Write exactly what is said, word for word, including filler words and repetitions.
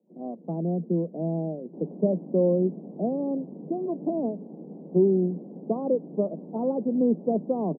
uh, financial uh, success stories, and single parents who started, for, I like the new special,